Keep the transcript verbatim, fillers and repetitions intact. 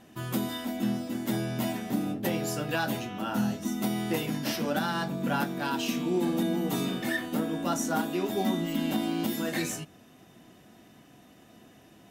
Tenho sangrado demais, tenho chorado pra cachorro. Ano passado eu morri, mas esse